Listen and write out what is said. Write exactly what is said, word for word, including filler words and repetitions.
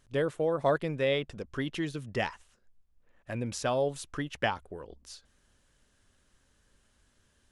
Therefore hearken they to the preachers of death, and themselves preach backwards.